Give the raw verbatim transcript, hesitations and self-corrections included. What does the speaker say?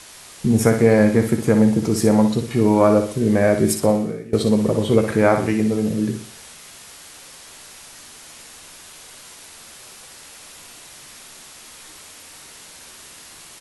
Mi sa che, che effettivamente tu sia molto più adatto di me a rispondere. Io sono bravo solo a crearli gli indovinelli.